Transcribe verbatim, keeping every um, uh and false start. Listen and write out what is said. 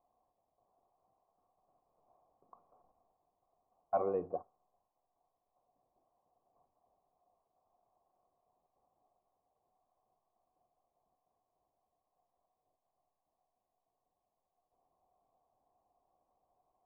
Arleta.